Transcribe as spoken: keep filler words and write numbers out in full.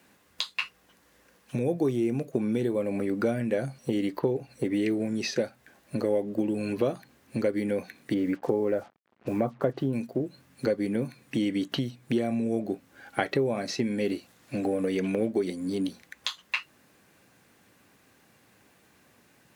Muwogo y'emu ku mmere wano mu Uganda eriko ebyewuunyisa nga waggulu nva nga bino bye bikoola, mu makkati nku nga bino bye biti bya muwogo ate wansi mmere ng'ono ye muwogo yennyini.